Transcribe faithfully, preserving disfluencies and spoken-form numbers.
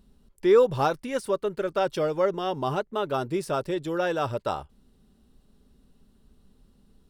તેઓ ભારતીય સ્વતંત્રતા ચળવળમાં મહાત્મા ગાંધી સાથે જોડાયેલા હતા.